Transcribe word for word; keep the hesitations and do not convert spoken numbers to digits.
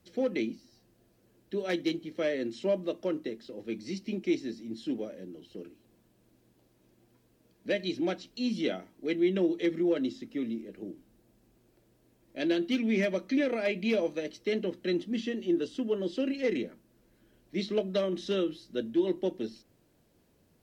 four days to identify and swab the context of existing cases in Suva and Osori. That is much easier when we know everyone is securely at home. And until we have a clearer idea of the extent of transmission in the Suva and Osori area, this lockdown serves the dual purpose